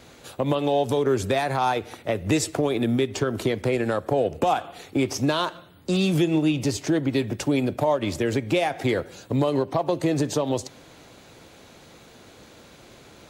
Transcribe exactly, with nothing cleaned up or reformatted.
among all voters that high at this point in a midterm campaign in our poll. But it's not evenly distributed between the parties. There's a gap here. Among Republicans, it's almost